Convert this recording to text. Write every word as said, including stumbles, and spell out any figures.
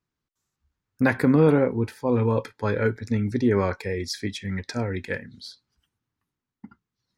Nakamura would follow up by opening video arcades featuring Atari games.